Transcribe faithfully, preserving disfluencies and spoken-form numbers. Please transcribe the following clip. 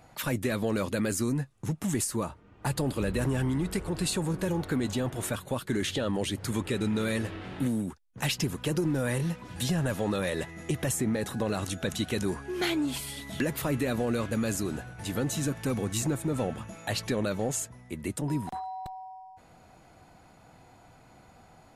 Friday avant l'heure d'Amazon, vous pouvez soit attendre la dernière minute et compter sur vos talents de comédien pour faire croire que le chien a mangé tous vos cadeaux de Noël, ou achetez vos cadeaux de Noël bien avant Noël et passez maître dans l'art du papier cadeau. Magnifique! Black Friday avant l'heure d'Amazon, du vingt-six octobre au dix-neuf novembre. Achetez en avance et détendez-vous.